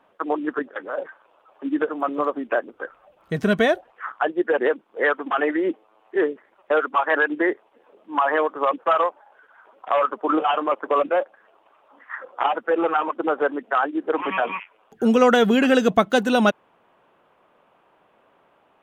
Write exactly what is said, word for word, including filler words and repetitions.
முடிஞ்சு போயிட்டாங்க. அஞ்சு பேரும் மண்ணோட போயிட்டாங்க சார். எத்தனை பேர்? அஞ்சு பேர். என்னோட மனைவி, என்னோட மகன் ரெண்டு, மகனோட சம்சாரம், அவரோட புள்ள ஆறு மாசத்து குழந்தை, ஆறு பேர்ல நான் மட்டும்தான் சார் மிச்சம். அஞ்சு பேரும் போயிட்டாங்க. உங்களோட வீடுகளுக்கு பக்கத்துல